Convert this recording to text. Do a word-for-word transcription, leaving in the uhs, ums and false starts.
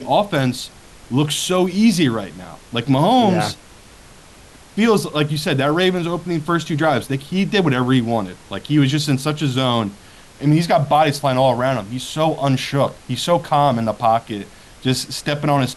offense looks so easy right now. Like Mahomes yeah. feels like you said that Ravens opening first two drives. Like he did whatever he wanted. Like he was just in such a zone. I mean, he's got bodies flying all around him. He's so unshook. He's so calm in the pocket, just stepping on his